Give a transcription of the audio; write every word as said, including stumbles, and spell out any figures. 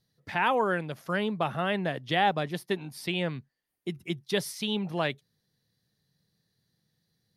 power in the frame behind that jab. I just didn't see him. It it just seemed like